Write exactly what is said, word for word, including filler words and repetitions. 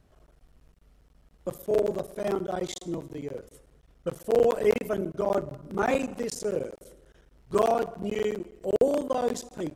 before the foundation of the earth. Before even God made this earth, God knew all those people